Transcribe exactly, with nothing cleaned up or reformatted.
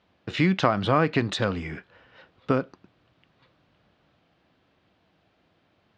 A few times I can tell you, but